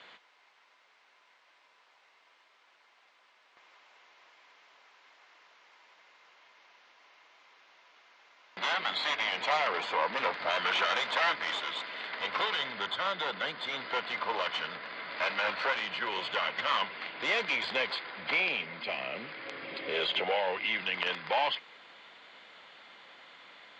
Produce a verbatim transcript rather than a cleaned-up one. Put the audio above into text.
And see the entire assortment of Parmigiani timepieces, including the Tonda nineteen fifty collection at Manfredi Jewels dot com. The Yankees' next game time is tomorrow evening in Boston.